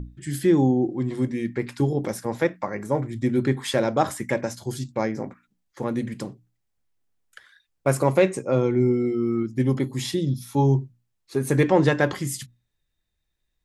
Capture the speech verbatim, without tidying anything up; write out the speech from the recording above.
tu fais au, au niveau des pectoraux? Parce qu'en fait, par exemple, du développé couché à la barre, c'est catastrophique, par exemple, pour un débutant. Parce qu'en fait, euh, le développé couché, il faut. Ça, ça dépend déjà de ta prise.